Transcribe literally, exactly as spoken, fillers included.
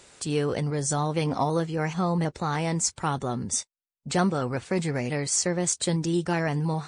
to you in resolving all of your home appliance problems. Jumbo Refrigerators service Chandigarh and Mohali.